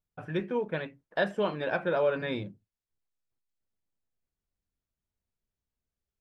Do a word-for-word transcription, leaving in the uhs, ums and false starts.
قفلته كانت أسوأ من القفلة الأولانية.